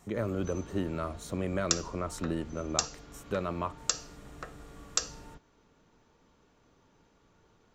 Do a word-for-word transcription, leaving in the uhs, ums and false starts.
Ännu den pina som i människornas liv den lagt, denna makt